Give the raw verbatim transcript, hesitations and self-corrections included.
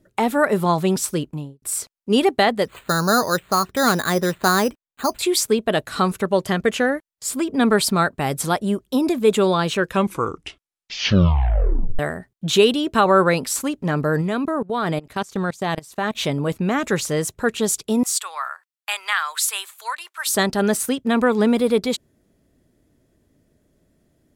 Ever-evolving sleep needs. Need a bed that's firmer or softer on either side? Helps you sleep at a comfortable temperature? Sleep Number smart beds let you individualize your comfort. J D Power ranks Sleep Number number one in customer satisfaction with mattresses purchased in-store. And now save forty percent on the Sleep Number limited edition.